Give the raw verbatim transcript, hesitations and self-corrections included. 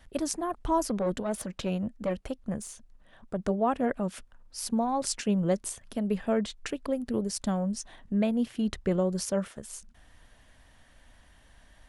It is not possible to ascertain their thickness, but the water of small streamlets can be heard trickling through the stones many feet below the surface.